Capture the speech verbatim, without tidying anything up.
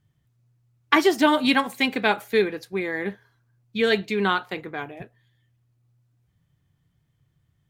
I just don't, you don't think about food. It's weird. You like do not think about it.